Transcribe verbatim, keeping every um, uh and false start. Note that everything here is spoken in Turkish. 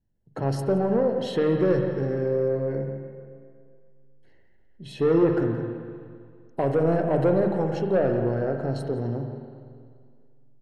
Kastamonu şeyde e, şeye yakın. Adana Adana'ya komşu galiba ya Kastamonu.